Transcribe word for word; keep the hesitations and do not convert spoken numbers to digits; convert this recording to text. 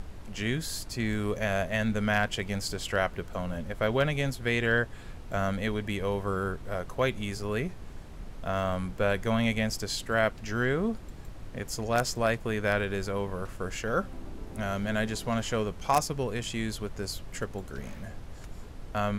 juice to uh, end the match against a strapped opponent. If I went against Vader, um, it would be over uh, quite easily. Um, but going against a strapped Drew, it's less likely that it is over for sure. Um, and I just want to show the possible issues with this triple green. Um,